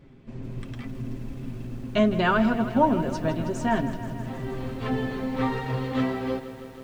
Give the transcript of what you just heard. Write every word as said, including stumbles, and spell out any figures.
And now I have a poem that's ready to send.